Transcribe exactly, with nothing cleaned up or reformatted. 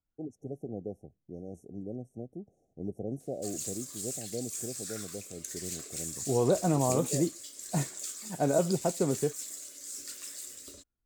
مشكلة في النضافة، يعني أنا س اللي أنا سمعته إن فرنسا أو باريس بالذات عندها مشكلة في موضوع النضافة والفيران والكلام ده، والله أنا ما طب أعرفش أنت دي. أنا قبل حتى ما أسافر